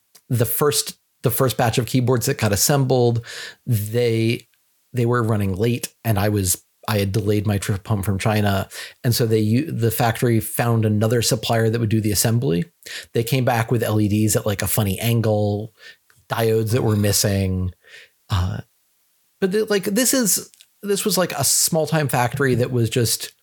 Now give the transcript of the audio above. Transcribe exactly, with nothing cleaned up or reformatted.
the first the first batch of keyboards that got assembled, they they were running late, and I was I had delayed my trip home from China. And so they, the factory found another supplier that would do the assembly. They came back with L E Ds at like a funny angle, diodes that were missing. Uh, but the, like, this is, this was like a small time factory that was just